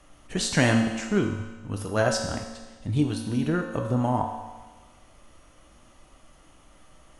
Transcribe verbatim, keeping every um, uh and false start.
Tristram the True was the last knight, and he was leader of them all.